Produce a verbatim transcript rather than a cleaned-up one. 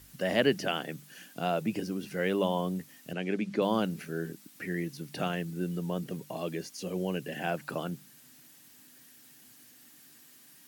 ahead of time uh, because it was very long, and I'm going to be gone for periods of time in the month of August, so I wanted to have con